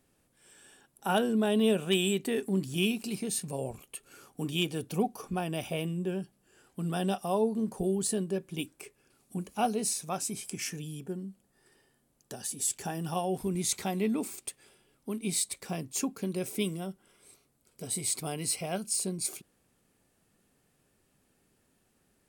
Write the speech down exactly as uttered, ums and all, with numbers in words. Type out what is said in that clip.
All meine Rede und jegliches Wort und jeder Druck meiner Hände und meiner Augen kosender Blick und alles, was ich geschrieben, das ist kein Hauch und ist keine Luft und ist kein Zucken der Finger, das ist meines Herzens